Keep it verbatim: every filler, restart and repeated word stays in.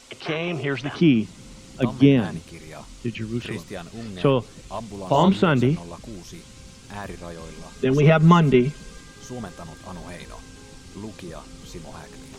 came, here's the key, again to Jerusalem. So Palm Sunday, then we have Monday,